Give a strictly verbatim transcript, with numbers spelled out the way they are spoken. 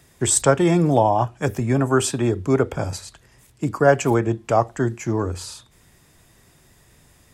After studying law at the University of Budapest, he graduated doctor juris.